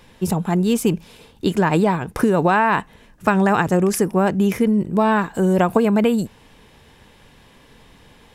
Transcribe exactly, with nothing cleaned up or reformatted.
ปีสองพันยี่สิบอีกหลายอย่างเผื่อว่าฟังแล้วอาจจะรู้สึกว่าดีขึ้นว่าเออเราก็ยังไม่ได้